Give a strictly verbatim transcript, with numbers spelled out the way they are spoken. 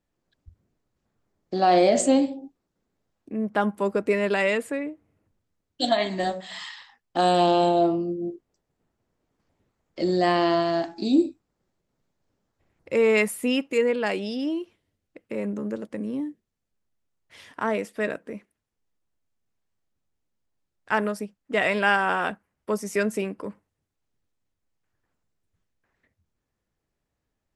La S. Mm, Tampoco tiene la S. Ay, no. Am, la I. Eh, sí, tiene la I. ¿En dónde la tenía? Ay, espérate. Ah, no, sí. Ya, en la posición cinco.